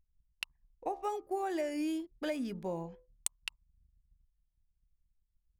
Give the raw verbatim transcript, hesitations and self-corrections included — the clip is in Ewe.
Woƒe ŋkuwo le ɣi kple yibɔ.